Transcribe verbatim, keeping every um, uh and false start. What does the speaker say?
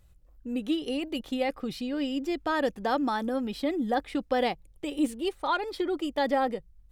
मिगी एह् दिक्खियै खुशी होई जे भारत दा मानव मिशन लक्ष उप्पर ऐ ते इसगी फौरन शुरू कीता जाग।